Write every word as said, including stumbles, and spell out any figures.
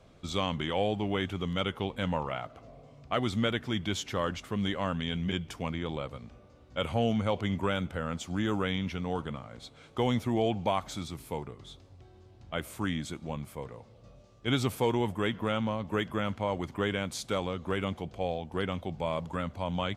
Zombie all the way to the medical M R A P. I was medically discharged from the Army in mid twenty eleven. At home helping grandparents rearrange and organize, going through old boxes of photos. I freeze at one photo. It is a photo of great-grandma, great-grandpa with great-aunt Stella, great-uncle Paul, great-uncle Bob, Grandpa Mike,